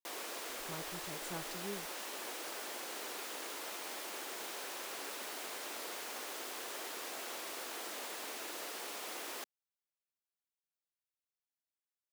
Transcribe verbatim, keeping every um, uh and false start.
Mikey takes after you.